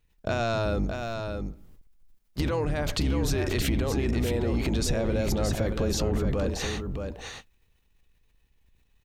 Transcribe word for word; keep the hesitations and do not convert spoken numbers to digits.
Um, um, you don't have to use it if you don't need the mana. You can just have it as an artifact placeholder, but